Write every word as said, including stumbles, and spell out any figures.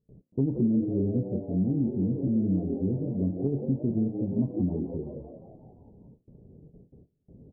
Sommige mensen willen net wat van mij moeten niet minimaliseren, dan ooit niet te doen maximaliseren.